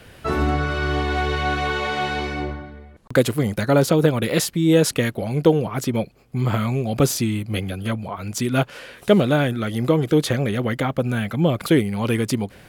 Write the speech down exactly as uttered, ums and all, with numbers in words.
繼續歡迎大家咧收聽我哋 S B S 嘅廣東話節目。咁響我不是名人嘅環節啦，今日咧梁彥剛亦都請嚟一位嘉賓咧。咁啊，雖然我哋嘅節目